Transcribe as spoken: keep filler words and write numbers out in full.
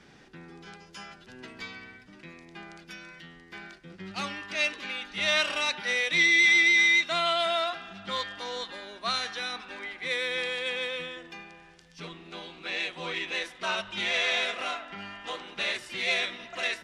Aunque en mi tierra querida no todo vaya muy bien, yo no me voy de esta tierra donde siempre